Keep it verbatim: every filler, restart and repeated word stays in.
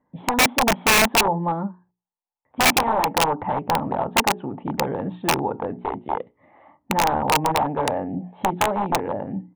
相信星座吗？今天要来跟我开杠聊这个主题的人是我的姐姐。那我们两个人，其中一个人